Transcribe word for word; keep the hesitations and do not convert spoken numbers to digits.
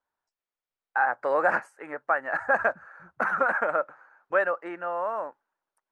a todo gas en España. Bueno, y no,